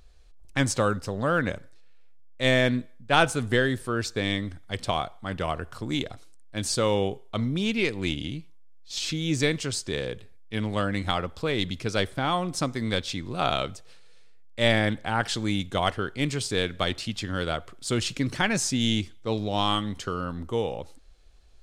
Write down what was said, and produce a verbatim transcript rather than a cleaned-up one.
and started to learn it. And that's the very first thing I taught my daughter, Kalia. And so immediately she's interested in learning how to play because I found something that she loved and actually got her interested by teaching her that so she can kind of see the long-term goal.